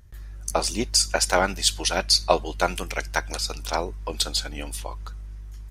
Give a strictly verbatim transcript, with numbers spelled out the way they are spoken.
Els llits estaven disposats al voltant d'un rectangle central on s'encenia un foc.